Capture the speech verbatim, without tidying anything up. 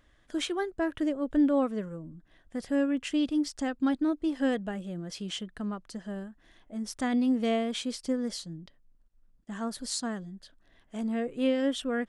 though she went back to the open door of the room, that her retreating step might not be heard by him as he should come up to her, and standing there she still listened. The house was silent, and her ears were